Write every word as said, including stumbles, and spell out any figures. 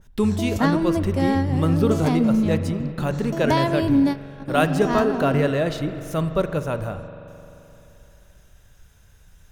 तुमची अनुपस्थिती मंजूर झाली असल्याची खात्री करण्यासाठी राज्यपाल कार्यालयाशी संपर्क साधा.